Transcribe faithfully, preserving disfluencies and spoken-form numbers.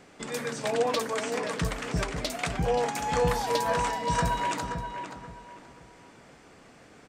There's all of us here, so we all, we all share that same sentiment.